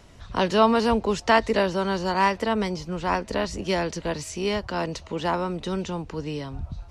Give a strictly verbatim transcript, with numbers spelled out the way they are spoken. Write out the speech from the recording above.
Els homes a un costat i les dones a l'altre, menys nosaltres i els Garcia, que ens posàvem junts on podíem.